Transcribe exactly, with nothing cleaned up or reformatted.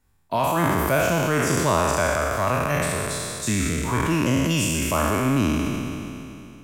offering professional-grade supplies backed by product experts so you can quickly and easily find what you need.